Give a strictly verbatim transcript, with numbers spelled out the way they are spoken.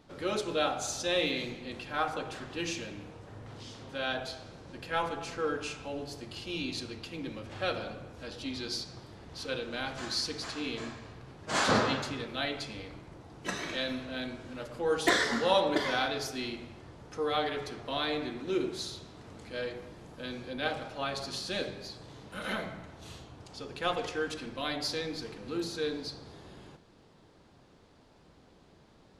It goes without saying in Catholic tradition that the Catholic Church holds the keys to the kingdom of heaven, as Jesus said in Matthew sixteen, eighteen and nineteen. And, and, and of course, along with that is the prerogative to bind and loose, okay? And, and that applies to sins. So the Catholic Church can bind sins, it can loose sins.